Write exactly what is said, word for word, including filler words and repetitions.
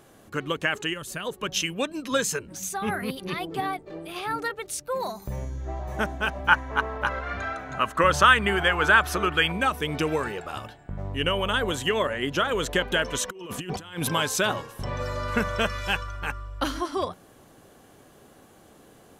Could look after yourself, but she wouldn't listen. Sorry, I got held up at school. Of course, I knew there was absolutely nothing to worry about. You know, when I was your age, I was kept after school a few times myself. Oh.